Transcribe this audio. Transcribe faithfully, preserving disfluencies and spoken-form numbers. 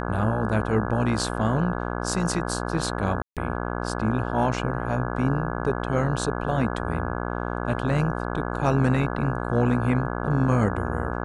now that her body is found, since its discovery, still harsher have been the terms applied to him, at length to culminate in calling him a murderer.